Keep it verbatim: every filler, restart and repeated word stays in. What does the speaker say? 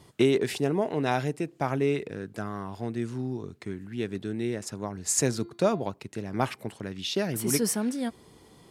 Et finalement, on a arrêté de parler d'un rendez-vous que lui avait donné, à savoir le seize octobre, qui était la marche contre la vie chère. Il C'est voulait... ce samedi, hein.